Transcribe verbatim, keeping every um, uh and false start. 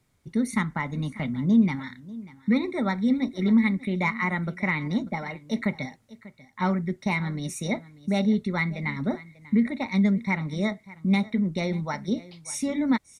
itu සම්පාදනය කරමින් ඉන්නවා. වෙනද වගේම එලිමහන් ක්‍රීඩා ආරම්භ කරන්නේ දවල් එකට. අවුරුදු කෑම මේසය, වැඩිහිටි වන්දනාව, විකට ඇඳුම් තරඟය, නැටුම් ගැයුම් වගේ සියලුම